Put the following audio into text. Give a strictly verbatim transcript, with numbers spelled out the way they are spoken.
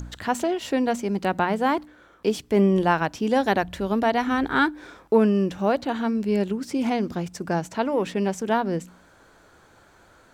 Kassel. Schön, dass ihr mit dabei seid. Ich bin Lara Thiele, Redakteurin bei der H N A und heute haben wir Lucy Hellenbrecht zu Gast. Hallo, schön, dass du da bist.